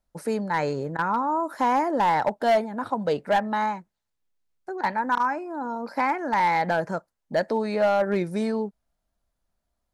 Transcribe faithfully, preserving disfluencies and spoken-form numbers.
Phim này nó khá là ok nha, nó không bị drama, tức là nó nói ờ, khá là đời thực để tôi ờ, review.